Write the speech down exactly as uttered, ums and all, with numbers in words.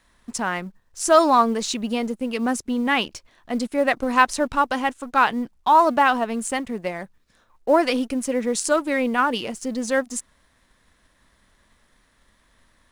time, so long that she began to think it must be night, and to fear that perhaps her papa had forgotten all about having sent her there, or that he considered her so very naughty as to deserve to